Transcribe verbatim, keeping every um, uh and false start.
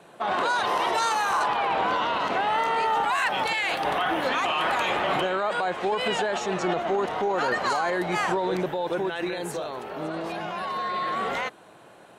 They're up by four possessions in the fourth quarter. Why are you throwing the ball towards the end zone?